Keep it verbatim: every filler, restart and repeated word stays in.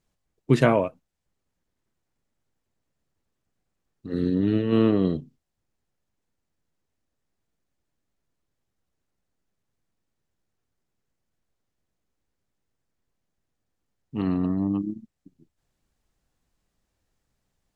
ผู้เช่าอ่ะอืมอืม